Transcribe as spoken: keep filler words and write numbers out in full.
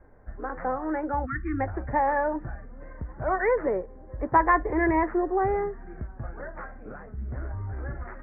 My phone ain't gonna work in Mexico. Or is it? If I got the international plan?